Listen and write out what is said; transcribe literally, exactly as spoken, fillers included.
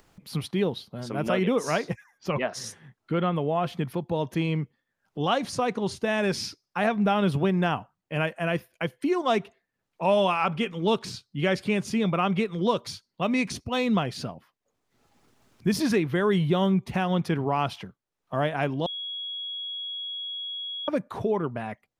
some steals. And some that's nuggets. How you do it, right? So yes. Good on the Washington football team. Life cycle status, I have them down as win now. And I and I I feel like, oh, I'm getting looks. You guys can't see them, but I'm getting looks. Let me explain myself. This is a very young, talented roster. All right. I love have a quarterback